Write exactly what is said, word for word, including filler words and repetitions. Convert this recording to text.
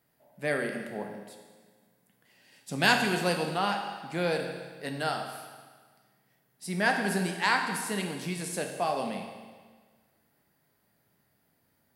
Very important. So Matthew was labeled not good enough. See, Matthew was in the act of sinning when Jesus said, "Follow me."